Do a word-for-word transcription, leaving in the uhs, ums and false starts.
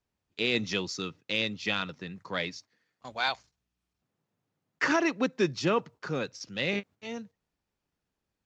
and Joseph and Jonathan Christ. Oh, wow. Cut it with the jump cuts, man.